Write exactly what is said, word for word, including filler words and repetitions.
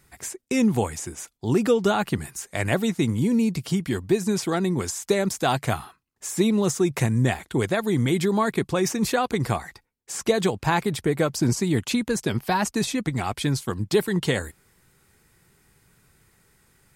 invoices, legal documents, and everything you need to keep your business running with Stamps dot com. Seamlessly connect with every major marketplace and shopping cart. Schedule package pickups and see your cheapest and fastest shipping options from different carriers.